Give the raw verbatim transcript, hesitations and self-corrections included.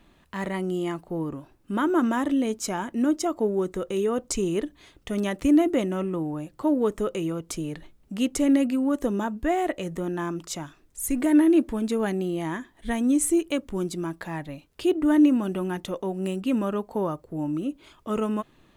Ara ng'iya koro. Mama mar lecha nochako wuotho e yo tir, to nyathine be noluwe kowuotho e yo tir. Gite ne giwuotho maber e dho nam cha. Sigana ni puonjowa niya, ranyisi e puonj makare. Kidwa ni mondo ng'ato ong'e gimoro koa kuomi, oromo